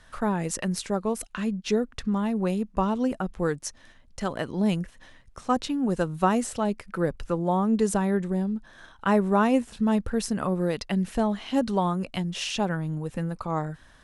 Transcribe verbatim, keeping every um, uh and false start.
cries and struggles, I jerked my way bodily upwards, till at length, clutching with a vice-like grip the long-desired rim, I writhed my person over it and fell headlong and shuddering within the car.